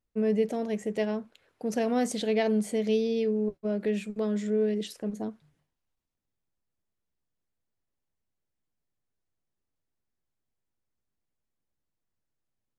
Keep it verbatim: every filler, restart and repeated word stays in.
me détendre, et cetera. Contrairement à si je regarde une série ou euh, que je joue à un jeu et des choses comme ça.